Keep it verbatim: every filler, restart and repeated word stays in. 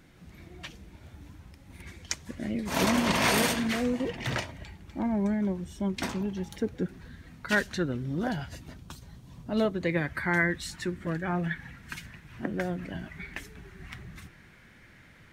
It. I ran over something, so we just took the cart to the left. I love that they got cards two for a dollar. I love that.